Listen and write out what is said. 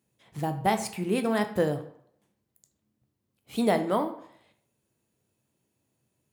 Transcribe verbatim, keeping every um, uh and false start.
va basculer dans la peur. Finalement,